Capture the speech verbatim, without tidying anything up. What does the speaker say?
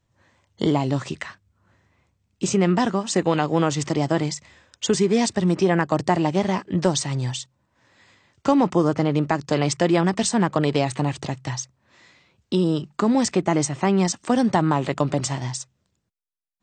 La lógica. Y sin embargo, según algunos historiadores, sus ideas permitieron acortar la guerra dos años. ¿Cómo pudo tener impacto en la historia una persona con ideas tan abstractas? ¿Y cómo es que tales hazañas fueron tan mal recompensadas?